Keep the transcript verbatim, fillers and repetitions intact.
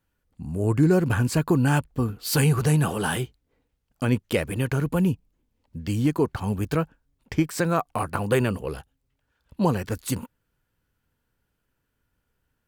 Modular भान्साको नाप सही हुँदैन होला है, अनि क्याबिनेटहरू पनि दिइएको ठाउँभित्र ठिकसँग अँटाउँदैनन् होला। मलाई त चिन्